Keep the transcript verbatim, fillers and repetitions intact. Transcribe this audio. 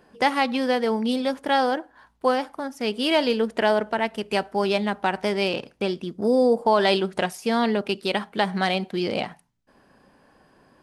necesitas ayuda de un ilustrador, puedes conseguir el ilustrador para que te apoye en la parte de, del dibujo, la ilustración, lo que quieras plasmar en tu idea.